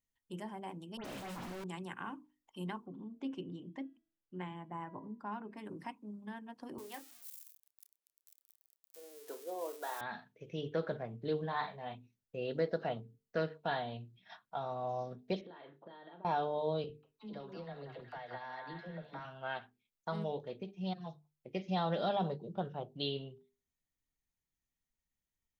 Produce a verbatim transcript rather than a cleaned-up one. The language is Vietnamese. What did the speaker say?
Thì có thể làm những cái cây nhỏ nhỏ thì nó cũng tiết kiệm diện tích mà bà vẫn có được cái lượng khách nó nó tối ưu nhất. Ừm, đúng rồi bà ạ. Thế thì tôi cần phải lưu lại này. Thế bây giờ tôi phải tôi phải ờ, viết lại ra đã bà ơi. Ừ, Thì đầu tiên là mình cần phải là đi thuê mặt bằng này. Xong ừ, một cái tiếp theo, cái tiếp theo nữa là mình cũng cần phải tìm